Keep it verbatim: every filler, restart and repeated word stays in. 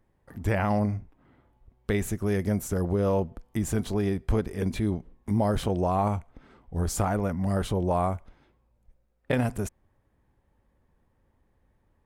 down basically against their will, essentially put into martial law or silent martial law. And at the